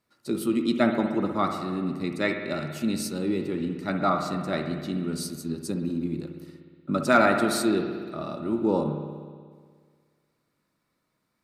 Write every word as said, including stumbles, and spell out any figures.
这个数据一旦公布的话，其实你可以在呃去年十二月就已经看到，现在已经进入了实质的正利率了。那么再来就是呃，如果